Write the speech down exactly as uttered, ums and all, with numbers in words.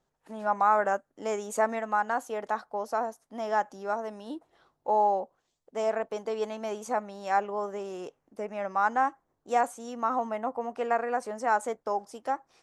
mi mamá, ¿verdad? Le dice a mi hermana ciertas cosas negativas de mí o de repente viene y me dice a mí algo de, de mi hermana y así más o menos como que la relación se hace tóxica